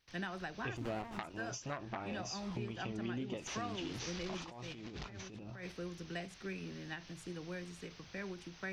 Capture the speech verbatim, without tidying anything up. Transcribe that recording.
And I was like, why if there are partners, not buyers, you know, whom we can really get synergies, of course we would consider. Pray for it was a black screen, and I can see the words that say, prepare what you pray.